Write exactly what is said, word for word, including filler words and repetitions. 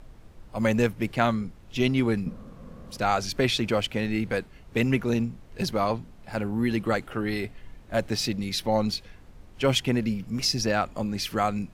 I mean, they've become genuine stars, especially Josh Kennedy, but Ben McGlynn as well had a really great career at the Sydney Swans. Josh Kennedy misses out on this run